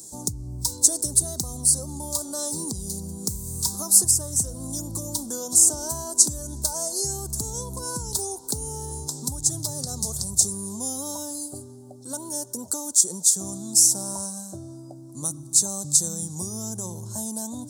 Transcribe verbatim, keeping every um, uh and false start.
Trái tim cháy bỏng giữa muôn ánh nhìn, góp sức xây dựng những cung đường xa, truyền tải yêu thương qua nụ cười. Mỗi chuyến bay là một hành trình mới, lắng nghe từng câu chuyện chốn xa, mặc cho trời mưa đổ hay nắng